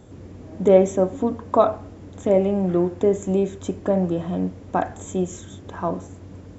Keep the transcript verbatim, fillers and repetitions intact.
there is a food court selling Lotus Leaf Chicken behind Patsy's house